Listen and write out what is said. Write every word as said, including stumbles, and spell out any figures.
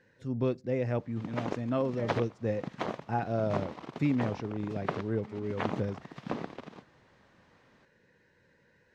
two books, they'll help you. You know what I'm saying? Those are books that I uh female should read, like for real, for real, because